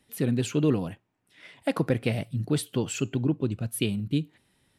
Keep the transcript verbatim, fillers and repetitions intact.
del suo dolore. Ecco perché in questo sottogruppo di pazienti